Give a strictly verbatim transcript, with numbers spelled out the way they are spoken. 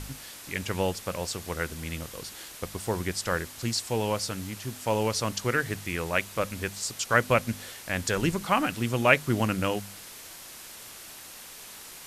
the intervals, but also what are the meaning of those. But before we get started, please follow us on YouTube, follow us on Twitter, hit the like button, hit the subscribe button, and uh, leave a comment, leave a like. We want to know